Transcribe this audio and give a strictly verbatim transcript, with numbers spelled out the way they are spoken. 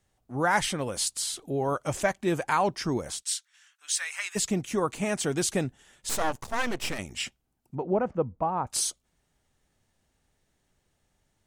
rationalists or effective altruists who say, hey, this can cure cancer, this can solve climate change. But what if the bots